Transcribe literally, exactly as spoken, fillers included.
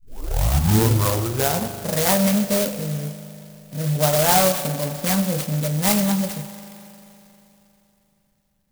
realmente eh, resguardados en confianza y sin que nadie más los